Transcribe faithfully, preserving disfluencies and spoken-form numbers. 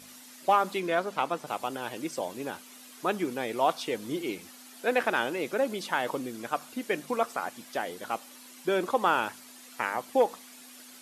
ความจริงแล้วสถาบันสถาปนาแห่งที่สองนี่นะมันอยู่ในลอสเชมนี้เองและในขณะนั้นเองก็ได้มีชายคนหนึ่งนะครับที่เป็นผู้รักษาจิตใจนะครับเดินเข้ามาหาพวก